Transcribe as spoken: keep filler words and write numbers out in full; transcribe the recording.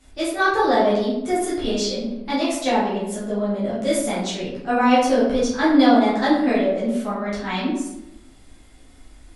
Is not the levity, dissipation, and extravagance of the women of this century arrived to a pitch unknown and unheard of in former times?